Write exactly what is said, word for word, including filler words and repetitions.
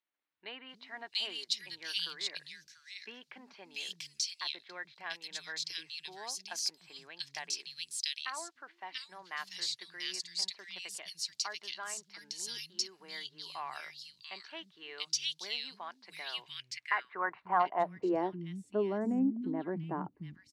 Maybe turn a page in your career. Be continued at the Georgetown University School of Continuing Studies. Our professional master's degrees and certificates are designed to meet you where you are and take you where you want to go. At Georgetown S C S, the learning never stops.